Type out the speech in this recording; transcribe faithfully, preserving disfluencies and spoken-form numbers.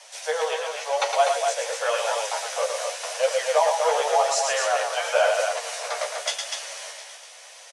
fairly neutral, might might take a fairly long time to cook. If you don't really want to stay around and do that,